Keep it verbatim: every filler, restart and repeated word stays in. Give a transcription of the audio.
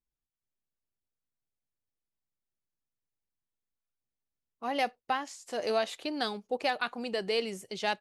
Olha, pasta, eu acho que não, porque a, a comida deles já